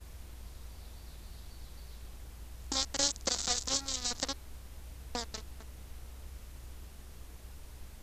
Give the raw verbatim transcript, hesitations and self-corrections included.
смотреть прохождение игры